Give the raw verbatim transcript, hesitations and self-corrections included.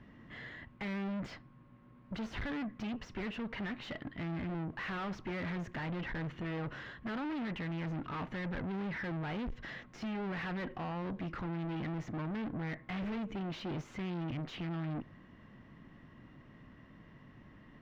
and just her deep spiritual connection and how Spirit has guided her through not only her journey as an author, but really her life, to have it all be culminating in this moment where everything she is saying and channeling